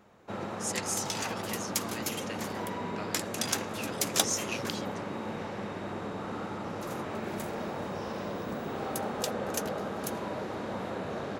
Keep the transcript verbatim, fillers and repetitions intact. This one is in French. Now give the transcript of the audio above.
Celles-ci furent quasiment réduites à néant par une attaque turque seldjoukide.